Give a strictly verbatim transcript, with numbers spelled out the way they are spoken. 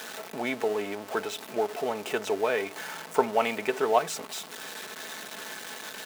we believe we're just we're pulling kids away from wanting to get their license.